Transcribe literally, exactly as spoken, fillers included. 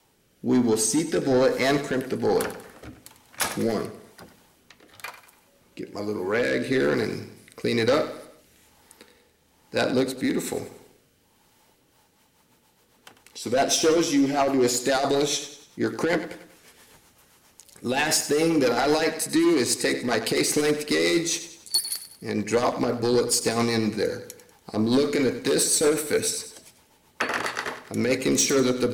We will seat the bullet and crimp the bullet. One. Get my little rag here and then clean it up. That looks beautiful. So that shows you how to establish your crimp. Last thing that I like to do is take my case length gauge and drop my bullets down in there. I'm looking at this surface. I'm making sure that the